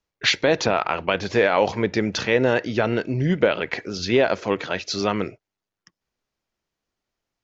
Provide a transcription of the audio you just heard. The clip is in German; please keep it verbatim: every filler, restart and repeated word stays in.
Später arbeitete er auch mit dem Trainer Jan Nyberg sehr erfolgreich zusammen.